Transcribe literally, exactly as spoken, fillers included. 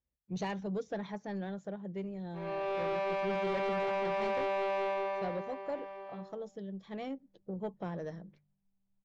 مش عارفة بُص أنا حاسة إن أنا الصراحة الدنيا يعني في الفلوس دلوقتي مش أحسن حاجة، فبافكّر أخلّص الامتحانات وهوب على دهب.